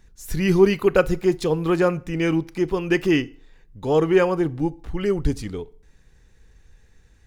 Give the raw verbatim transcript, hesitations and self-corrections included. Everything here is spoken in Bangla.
শ্রীহরিকোটা থেকে চন্দ্রযান তিনের উৎক্ষেপণ দেখে গর্বে আমাদের বুক ফুলে উঠেছিল।